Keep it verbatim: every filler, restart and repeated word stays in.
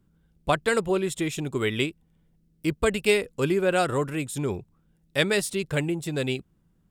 పట్టణ పోలీస్ స్టేషనుకు వెళ్లి, ఇప్పటికే ఒలివెరా రోడ్రిగ్స్ను ఎంఎస్టీ ఖండించిందని